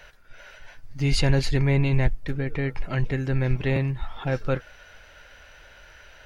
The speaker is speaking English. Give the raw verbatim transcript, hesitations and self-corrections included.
These channels remain inactivated until the membrane hyperplasia occurs.